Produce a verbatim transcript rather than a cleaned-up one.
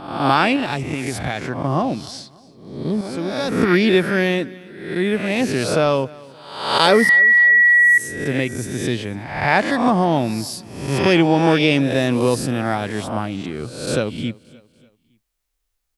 Mine, I think, is Patrick Mahomes. So we got three different, three different answers. So I was to make this decision. Patrick Mahomes played in one more game than Wilson and Rodgers, mind you. So keep